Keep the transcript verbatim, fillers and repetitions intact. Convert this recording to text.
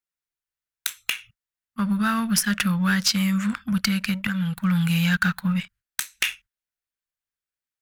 Obubaawo busatu obwa kyenvu buteekeddwa mu nkulungo eya Kakobe.